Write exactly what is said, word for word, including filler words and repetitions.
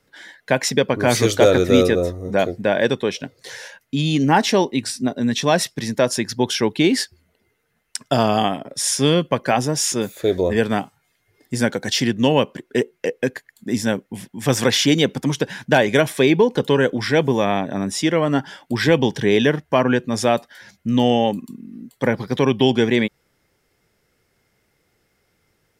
как себя покажут, как ответят. Да, да, да, да, это точно. И начал, началась презентация Xbox Showcase а, с показа с, Fable. наверное, не знаю, как очередного, э, э, э, не знаю, возвращения, потому что, да, игра Fable, которая уже была анонсирована, уже был трейлер пару лет назад, но про, про которую долгое время